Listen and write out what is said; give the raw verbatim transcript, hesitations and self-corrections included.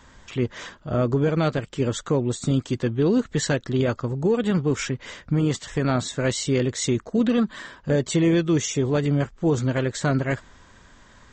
Губернатор Кировской области Никита Белых, писатель Яков Гордин, бывший министр финансов России Алексей Кудрин, телеведущий Владимир Познер, Александр